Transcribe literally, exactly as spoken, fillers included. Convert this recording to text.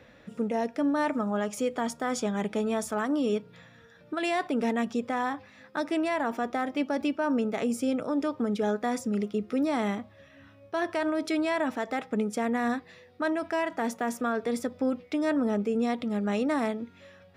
Bunda gemar mengoleksi tas-tas yang harganya selangit. Melihat tingkah Nagita, akhirnya Rafathar tiba-tiba minta izin untuk menjual tas milik ibunya. Bahkan lucunya Rafathar berencana menukar tas-tas mahal tersebut dengan menggantinya dengan mainan.